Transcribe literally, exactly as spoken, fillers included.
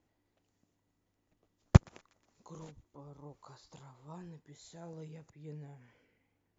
группа рок острова написала я пьяна